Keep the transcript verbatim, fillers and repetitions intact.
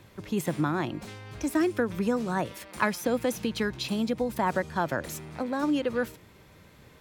for peace of mind. Designed for real life, our sofas feature changeable fabric covers, allowing you to refresh